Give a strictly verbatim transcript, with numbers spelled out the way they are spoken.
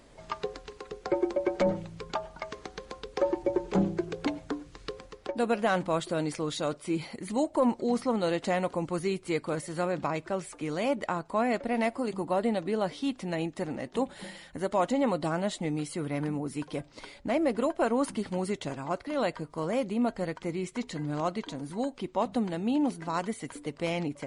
Dobar dan, poštovani slušaoci. Zvukom uslovno rečeno kompozicije koja se zove Bajkalski led, a koja je pre nekoliko godina bila hit na internetu, započinjamo današnju emisiju Vreme muzike. Naime, grupa ruskih muzičara otkrila je kako led ima karakterističan melodičan zvuk i potom na minus dvadeset stepeni